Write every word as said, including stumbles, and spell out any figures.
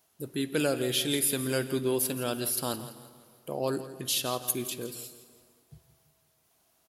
The people are racially similar to those in Rajasthan, tall with sharp features.